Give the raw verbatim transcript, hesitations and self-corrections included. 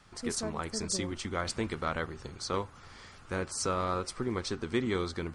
Let's get some likes and see what you guys think about everything. So that's uh, that's pretty much it. The video is going to